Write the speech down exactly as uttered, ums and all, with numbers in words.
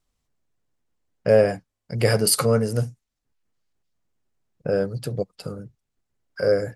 É, a Guerra dos Clones, né? É, muito bom também.